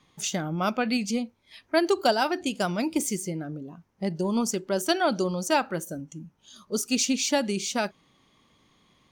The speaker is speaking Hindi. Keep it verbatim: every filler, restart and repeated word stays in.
श्यामा पर रीझे, परंतु कलावती का मन किसी से न मिला। वह दोनों से प्रसन्न और दोनों से अप्रसन्न थी। उसकी शिक्षा दीक्षा